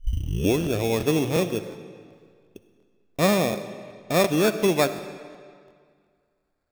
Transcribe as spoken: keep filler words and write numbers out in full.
منى هو زي مهاجر. اه اه بياكل وبعد